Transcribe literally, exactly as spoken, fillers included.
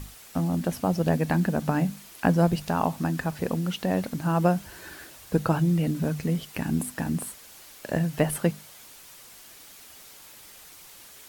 Das war so der Gedanke dabei. Also habe ich da auch meinen Kaffee umgestellt und habe begonnen, den wirklich ganz, ganz äh, wässrig